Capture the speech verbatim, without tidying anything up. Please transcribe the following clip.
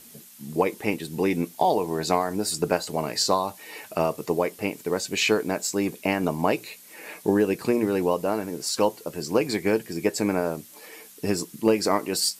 white paint just bleeding all over his arm. This is the best one I saw, uh, but the white paint for the rest of his shirt and that sleeve and the mic were really clean, really well done. I think the sculpt of his legs are good because it gets him in a, his legs aren't just